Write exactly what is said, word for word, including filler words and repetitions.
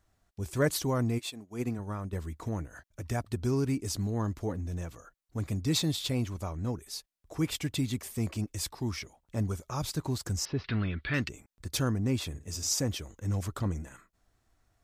With threats to our nation waiting around every corner, adaptability is more important than ever. When conditions change without notice, quick strategic thinking is crucial. And with obstacles consistently impending, determination is essential in overcoming them.